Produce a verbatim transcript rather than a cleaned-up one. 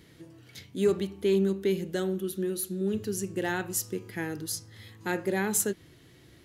e obtei-me o perdão dos meus muitos e graves pecados, a graça